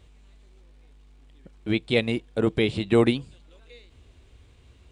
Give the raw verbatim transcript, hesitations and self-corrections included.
विकी आणि रुपेशची जोडी